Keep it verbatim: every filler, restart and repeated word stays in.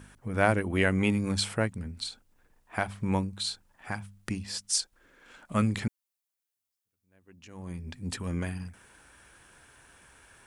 Without it we are meaningless fragments, half monks, half beasts, unconnected, never joined into a man.